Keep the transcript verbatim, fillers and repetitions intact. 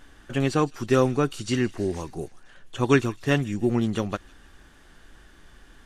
과정에서 부대원과 기지를 보호하고 적을 격퇴한 유공을 인정받